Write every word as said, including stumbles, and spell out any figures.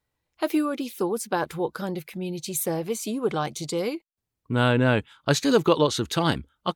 Have you already thought about what kind of community service you would like to do? No, no. I still have got lots of time. I'll